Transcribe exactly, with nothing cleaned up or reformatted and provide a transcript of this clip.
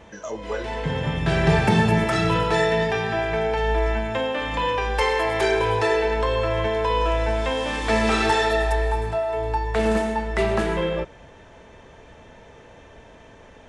الأول